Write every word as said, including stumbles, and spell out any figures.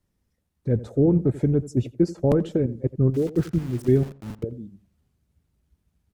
Der Thron befindet sich bis heute im Ethnologischen Museum in Berlin.